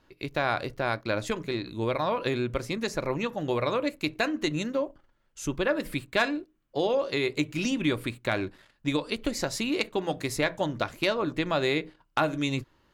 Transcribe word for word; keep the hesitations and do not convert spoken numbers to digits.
esta, esta aclaración, que el gobernador, el presidente se reunió con gobernadores que están teniendo superávit fiscal o eh, equilibrio fiscal. Digo, ¿esto es así? ¿Es como que se ha contagiado el tema de administración